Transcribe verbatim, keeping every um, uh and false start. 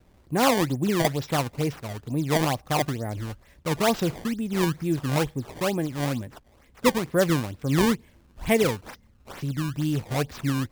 Not only do we love what Strava tastes like, and we run off coffee around here, but it's also C B D infused and helps with so many ailments. Different for everyone. For me, headaches. C B D helps me